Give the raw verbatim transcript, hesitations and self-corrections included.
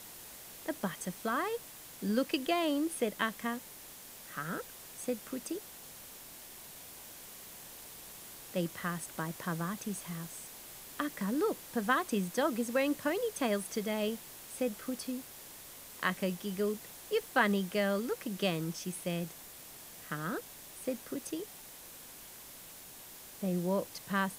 "A butterfly? Look again," said Akka. "Huh?" said Putty. They passed by Parvati's house. "Akka, look, Parvati's dog is wearing ponytails today," said Putty. Akka giggled. "You funny girl, look again," she said. "Huh?" said Putty. They walked past